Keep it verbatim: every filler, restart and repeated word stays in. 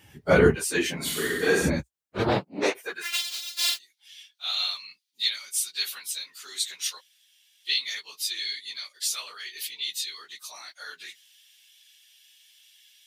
better decisions for your business. Make the decision. Um, you know, it's the difference in cruise control, being able to, you know, accelerate if you need to, or decline, or de-